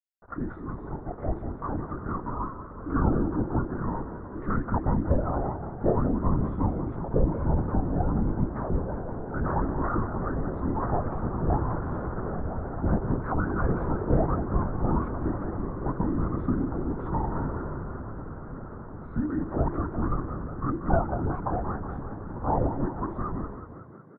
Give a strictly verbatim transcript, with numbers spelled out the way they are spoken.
Pieces of the puzzle come together. Geralt of Rivia, Jacob and Laura find themselves closer to learning the truth behind the happenings in the House of Glass. Meet the Treehouse survived their first meeting with a menacing outside. C D Projekt Red and Dark Horse Comics proudly presented.